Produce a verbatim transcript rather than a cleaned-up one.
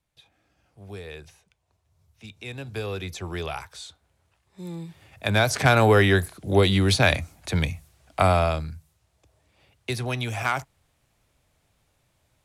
with the inability to relax. Mm. And that's kind of where you're, what you were saying to me, um, is when you have